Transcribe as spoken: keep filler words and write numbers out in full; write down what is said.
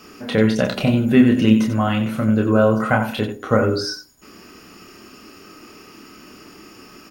characters that came vividly to mind from the well-crafted prose.